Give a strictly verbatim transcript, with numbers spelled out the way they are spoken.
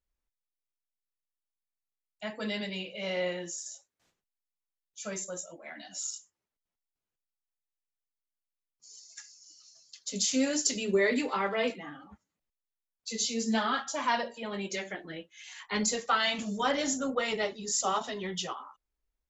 Equanimity is choiceless awareness. To choose to be where you are right now, to choose not to have it feel any differently, and to find what is the way that you soften your jaw,